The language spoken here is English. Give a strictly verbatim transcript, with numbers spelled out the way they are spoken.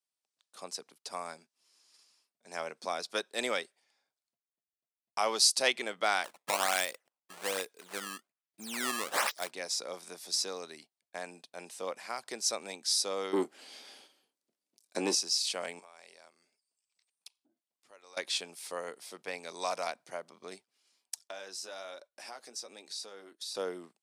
concept of time and how it applies. But anyway, I was taken aback by the the newness, I guess, of the facility, and, and thought, how can something so, and this is showing my um, predilection for, for being a Luddite probably, as uh, how can something so so